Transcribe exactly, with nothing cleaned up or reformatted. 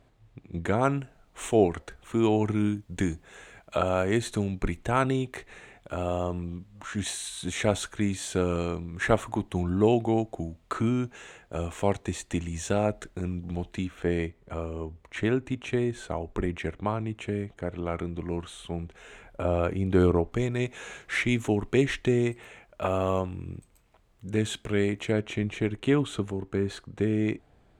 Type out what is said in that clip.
Gun Ford, F O R D. Uh, este un britanic uh, și și-a scris, uh, și-a făcut un logo cu C uh, foarte stilizat în motive uh, celtice sau pre-germanice, care la rândul lor sunt uh, indo-europene, și vorbește uh, despre ceea ce încerc eu să vorbesc, de